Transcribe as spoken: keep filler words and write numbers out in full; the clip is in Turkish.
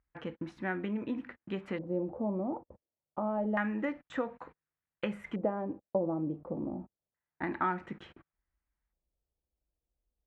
etmiştim. Yani benim ilk getirdiğim konu ailemde çok eskiden olan bir konu. Yani artık